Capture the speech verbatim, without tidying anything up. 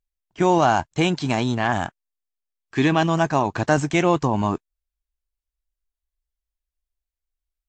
今日は天気がいいな。車の中を片付けろうと思う。